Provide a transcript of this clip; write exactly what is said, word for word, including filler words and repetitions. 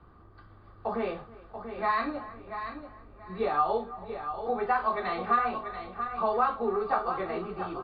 โอเคโอเคงั้นงั้นเดี๋ยวเดี๋ยวกูไปจ้างออร์แกไนซ์ให้เพราะว่ากูรู้จักออร์แกไนซ์ดีๆ